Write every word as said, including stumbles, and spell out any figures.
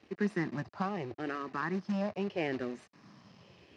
fifty percent with Prime on all body care and candles.